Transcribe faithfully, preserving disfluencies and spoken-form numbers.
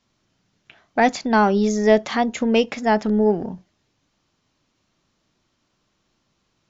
Right now is the time to make that move.